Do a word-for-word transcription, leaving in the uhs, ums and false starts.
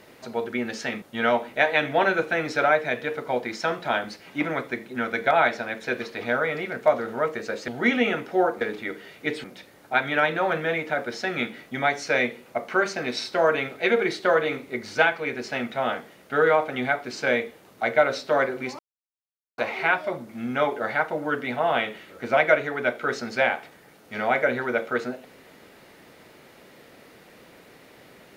to be in the same, you know, and, and one of the things that I've had difficulty sometimes, even with the, you know, the guys, and I've said this to Harry and even Father who wrote this, I've said, really important to you. It's, I mean, I know in many type of singing, you might say a person is starting, everybody's starting exactly at the same time. Very often you have to say, I got to start at least a half a note or half a word behind, because I got to hear where that person's at. You know, I got to hear where that person.